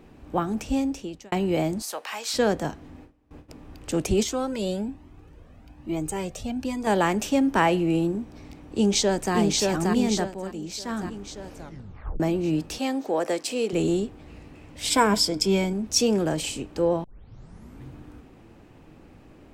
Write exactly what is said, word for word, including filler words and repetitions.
王天提专员所拍摄的。主题说明：远在天边的蓝天白云映射在墙面的玻璃上，我们与天国的距离霎时间近了许多。